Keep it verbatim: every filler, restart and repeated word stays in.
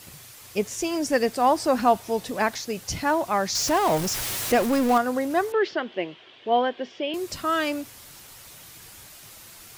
it seems that it's also helpful to actually tell ourselves that we want to remember something, while at the same time